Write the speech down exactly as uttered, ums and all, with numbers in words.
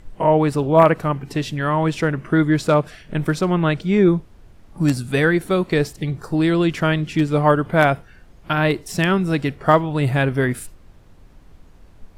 always a lot of competition. You're always trying to prove yourself. And for someone like you, who is very focused and clearly trying to choose the harder path, I, it sounds like it probably had a very